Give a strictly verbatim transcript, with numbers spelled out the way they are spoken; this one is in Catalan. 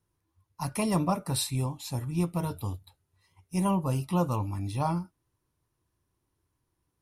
Aquella embarcació servia per a tot: era el vehicle del menjar...